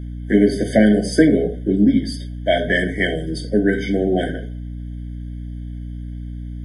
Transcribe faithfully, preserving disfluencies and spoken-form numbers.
It was the final single released by Van Halen's original lineup.